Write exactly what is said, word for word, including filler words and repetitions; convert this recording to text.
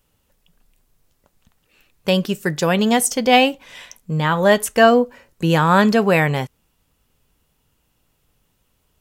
Thank you for joining us today. Now let's go beyond awareness.